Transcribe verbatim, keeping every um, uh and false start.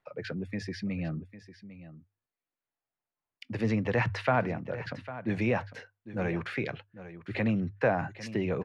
Liksom. Det finns liksom ingen... Det finns liksom ingen... Det finns inget rättfärdigande. Liksom. Du vet när du har gjort fel. Du kan inte stiga upp